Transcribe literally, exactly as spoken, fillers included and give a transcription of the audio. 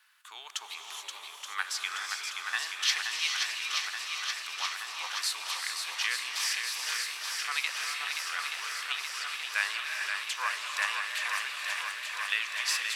Core talking, talking, masculine, masculine, and chatting in the wonderful Robin Salter is a journey to sex therapy, trying to get trying to get around the word penis, Dane, Dane, Dane, Dane, legendary sex